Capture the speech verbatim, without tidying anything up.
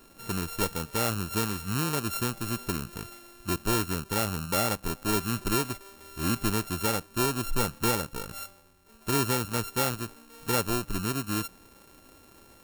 Comecei a cantar nos anos mil novecentos e trinta. Depois de entrar num bar à procura de emprego e hipnotizar a todos com a bela voz. Três anos mais tarde, gravou o primeiro disco